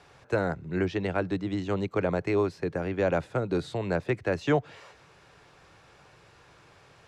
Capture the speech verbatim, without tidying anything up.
Le général de division Nicolas Mateos est arrivé à la fin de son affectation.